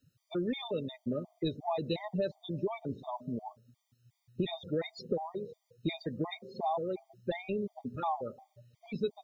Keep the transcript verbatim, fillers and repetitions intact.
The real enigma is why Dan has enjoyed himself more. He has great stories, he has a great salary, fame, and power. He's at the